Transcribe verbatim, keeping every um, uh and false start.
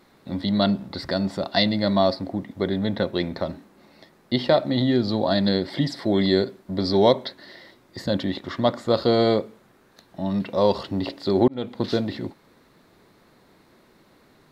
und wie man das Ganze einigermaßen gut über den Winter bringen kann. Ich habe mir hier so eine Fließfolie besorgt. Ist natürlich Geschmackssache und auch nicht so hundertprozentig